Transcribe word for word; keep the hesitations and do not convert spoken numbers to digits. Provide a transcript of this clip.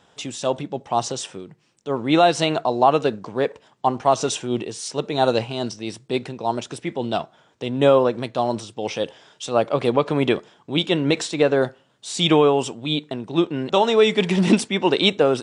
to sell people processed food. They're realizing a lot of the grip on processed food is slipping out of the hands of these big conglomerates because people know. They know, like, McDonald's is bullshit. So, like, okay, what can we do? We can mix together seed oils, wheat, and gluten. The only way you could convince people to eat those